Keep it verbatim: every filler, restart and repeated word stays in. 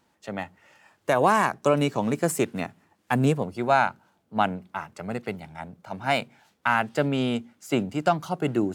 ใช่ไหมแต่ว่ากรณีของลิขสิทธิ์เนี่ยอันนี้ผมคิดว่ามันอาจจะไม่ได้เป็นอย่างนั้นทำให้อาจจะมีสิ่งที่ต้องเข้าไปดู